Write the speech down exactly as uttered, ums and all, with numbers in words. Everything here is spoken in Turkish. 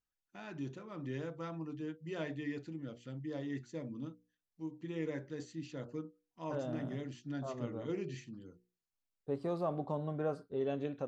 Ha diyor, tamam diyor, ya ben bunu diyor bir ay diyor yatırım yapsam, bir ay eğitsem bunu, bu Playwright'la C Sharp'ın He, altından girer üstünden çıkar diyor. anladım. Öyle düşünüyor. Peki o zaman bu konunun biraz eğlenceli